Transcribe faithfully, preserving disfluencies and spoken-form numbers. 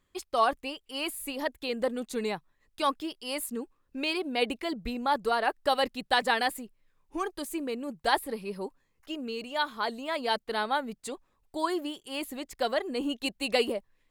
ਵਿਸ਼ੇਸ਼ ਤੌਰ 'ਤੇ ਇਸ ਸਿਹਤ ਕੇਂਦਰ ਨੂੰ ਚੁਣਿਆ ਕਿਉਂਕਿ ਇਸ ਨੂੰ ਮੇਰੇ ਮੈਡੀਕਲ ਬੀਮਾ ਦੁਆਰਾ ਕਵਰ ਕੀਤਾ ਜਾਣਾ ਸੀ। ਹੁਣ ਤੁਸੀਂ ਮੈਨੂੰ ਦੱਸ ਰਹੇ ਹੋ ਕੀ ਮੇਰੀਆਂ ਹਾਲੀਆ ਯਾਤਰਾਵਾਂ ਵਿੱਚੋਂ ਕੋਈ ਵੀ ਇਸ ਵਿੱਚ ਕਵਰ ਨਹੀਂ ਕੀਤੀ ਗਈ ਹੈ?